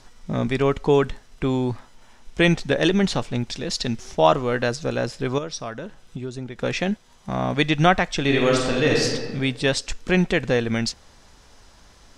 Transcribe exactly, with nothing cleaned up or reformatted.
uh, we wrote code to print the elements of linked list in forward as well as reverse order using recursion. Uh, we did not actually reverse the list, we just printed the elements.